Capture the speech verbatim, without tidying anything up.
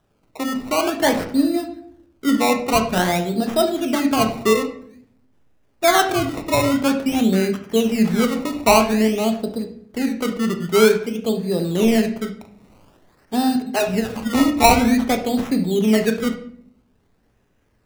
como só no casquinho e volto pra casa. Mas quando o Vidão passou, ela acreditou um pouquinho mesmo, porque hoje em dia você sabe, né? Nossa, tudo tá perigoso, tudo tão violento. Ah, às vezes não pode a gente tá tão seguro, mas eu